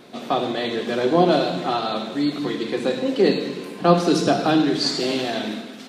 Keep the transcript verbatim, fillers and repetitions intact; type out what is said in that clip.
Father Mager, that I want to uh, read for you because I think it helps us to understand